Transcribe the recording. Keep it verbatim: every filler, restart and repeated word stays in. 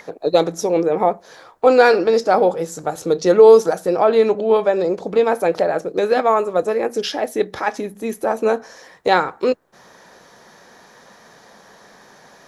da bezogen in seinem Haus. Und dann bin ich da hoch. Ich so, was ist mit dir los? Lass den Olli in Ruhe. Wenn du ein Problem hast, dann klär das mit mir selber und so. Was soll die ganze Scheiße hier? Partys, dies, das, ne? Ja, und